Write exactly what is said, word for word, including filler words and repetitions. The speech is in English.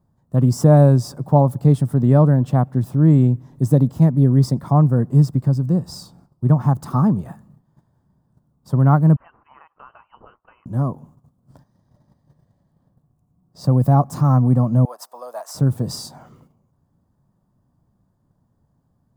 that he says a qualification for the elder in chapter three is that he can't be a recent convert is because of this. We don't have time yet. So we're not going to... No. So without time, we don't know what's below that surface.